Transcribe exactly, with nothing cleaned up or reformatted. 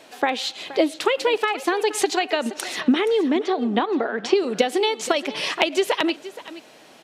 Fresh. It's twenty twenty-five sounds like such like a monumental number too, doesn't it? It's like I just I mean.